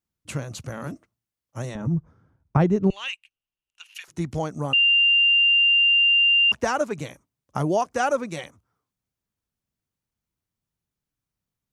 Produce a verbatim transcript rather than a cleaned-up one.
transparent. I am. I didn't like the fifty-point run. I walked out of a game. I walked out of a game.